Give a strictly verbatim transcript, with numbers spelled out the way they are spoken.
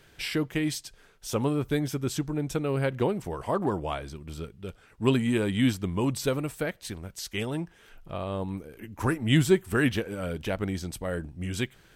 showcased some of the things that the Super Nintendo had going for it, hardware-wise. It was a, the, really uh, used the Mode seven effect, you know, that scaling. Um, great music, very ja- uh, Japanese-inspired music.